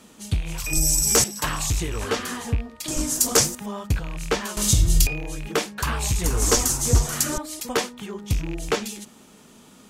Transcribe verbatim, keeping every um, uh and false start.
I'll sit on it. I don't give a fuck about you or your car. I'll sit on it. Your house, fuck your jewelry.